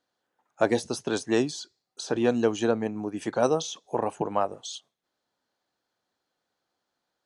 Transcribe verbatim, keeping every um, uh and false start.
Aquestes tres lleis serien lleugerament modificades o reformades.